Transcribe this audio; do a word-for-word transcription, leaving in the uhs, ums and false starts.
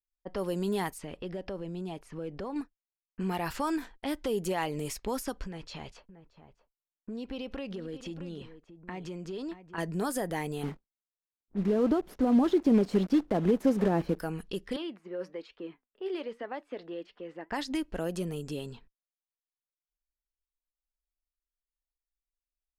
Готовы меняться и готовы менять свой дом? Марафон — это идеальный способ начать. Не перепрыгивайте дни. Один день — одно задание. Для удобства можете начертить таблицу с графиком и клеить звездочки или рисовать сердечки за каждый пройденный день.